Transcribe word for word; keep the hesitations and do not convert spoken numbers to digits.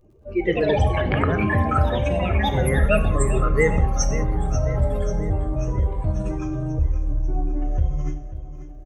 কেটে ফেলেছে